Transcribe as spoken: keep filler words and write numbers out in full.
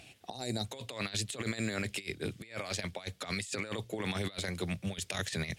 aina kotona. Ja sitten se oli mennyt jonnekin vieraaseen paikkaan, missä oli ollut kuulemma hyvä sänky muistaakseni.